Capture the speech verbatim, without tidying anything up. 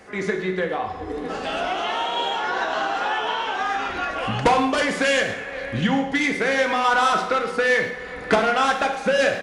से जीतेगा। बंबई से, यूपी से, महाराष्ट्र से, कर्नाटक से